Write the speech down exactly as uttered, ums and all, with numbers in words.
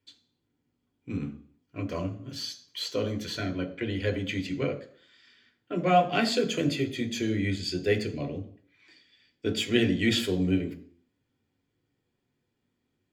Hmm. Hold on. That's starting to sound like pretty heavy duty work. And while I S O two zero two two uses a data model that's really useful moving